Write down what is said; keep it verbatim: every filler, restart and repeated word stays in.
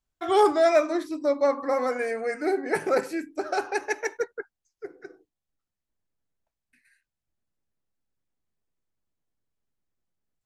A Gordona não estudou para prova nenhuma e dormiu a noite toda.